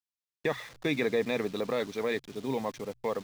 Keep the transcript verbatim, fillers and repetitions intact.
Jah, kõigile käib nervidele praeguse valitsuse tulumaksureform,